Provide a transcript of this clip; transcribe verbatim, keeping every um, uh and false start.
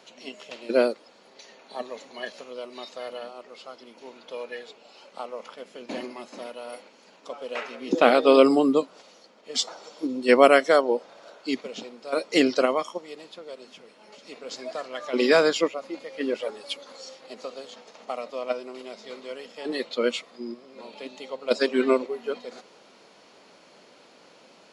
en general, a los maestros de Almazara, a los agricultores, a los jefes de Almazara, cooperativistas, a todo el mundo, es llevar a cabo y presentar el trabajo bien hecho que han hecho ellos y presentar la calidad de esos aceites que ellos han hecho. Entonces, para toda la denominación de origen, esto es un auténtico placer y un orgullo tener.